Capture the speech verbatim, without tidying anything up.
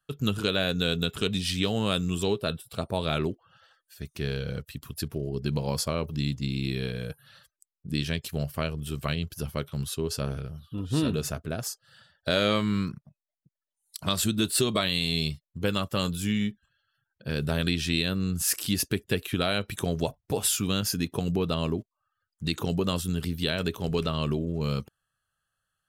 toute notre, la, notre religion à nous autres a tout rapport à l'eau. Fait que, puis pour, pour des brasseurs, pour des, des, euh, des gens qui vont faire du vin, puis des affaires comme ça, ça, mm-hmm. ça a sa place. Euh, ensuite de ça, ben, bien entendu, euh, dans les G N, ce qui est spectaculaire, puis qu'on voit pas souvent, c'est des combats dans l'eau. Des combats dans une rivière, des combats dans l'eau. Euh,